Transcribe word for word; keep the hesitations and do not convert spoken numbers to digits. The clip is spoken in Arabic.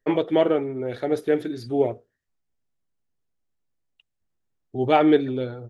انا بتمرن خمس ايام في الاسبوع، وبعمل